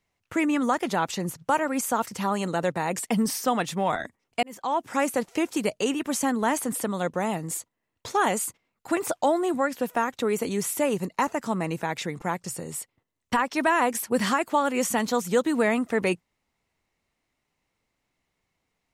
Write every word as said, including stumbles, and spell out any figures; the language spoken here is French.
premium luggage options, buttery soft Italian leather bags, and so much more. And is all priced at fifty to eighty percent less than similar brands. Plus, Quince only works with factories that use safe and ethical manufacturing practices. Pack your bags with high-quality essentials you'll be wearing for vacation.